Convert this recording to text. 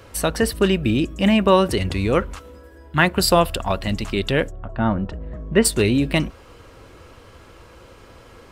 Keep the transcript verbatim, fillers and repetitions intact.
successfully be enabled into your Microsoft Authenticator account. This way you can